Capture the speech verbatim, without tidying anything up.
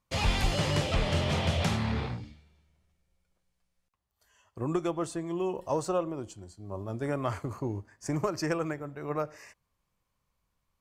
రెండు గబ్బర్ సింగ్లు అవసరాల మీద వచ్చినాయి సినిమాలు, అంతేగాని నాకు సినిమాలు చేయాలనే కంటే కూడా